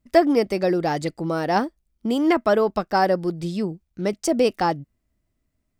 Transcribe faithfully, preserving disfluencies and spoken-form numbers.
ಕೃತಜ್ಞತೆಗಳು ರಾಜಕುಮಾರಾ, ನಿನ್ನ ಪರೋಪಕಾರ ಬುದ್ಧಿಯು ಮೆಚ್ಚಬೇಕಾದ್ದು.